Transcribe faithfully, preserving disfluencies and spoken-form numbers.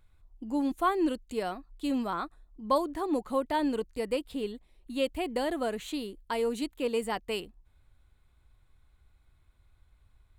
गुंफा नृत्य किंवा बौद्ध मुखवटा नृत्य देखील येथे दरवर्षी आयोजित केले जाते.